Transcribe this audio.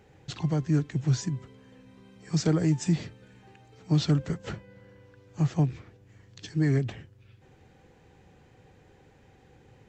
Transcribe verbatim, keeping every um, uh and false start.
compatriotes que possible. Un seul Haïti, un seul peuple. En forme, je mérite.